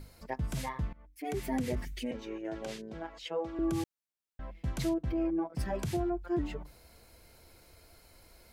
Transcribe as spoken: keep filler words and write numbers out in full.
せんさんびゃくきゅうじゅうよねんには将軍朝廷の最高の官職